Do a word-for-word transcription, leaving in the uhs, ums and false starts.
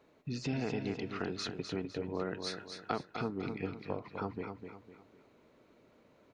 Is there any difference between the words upcoming and forthcoming?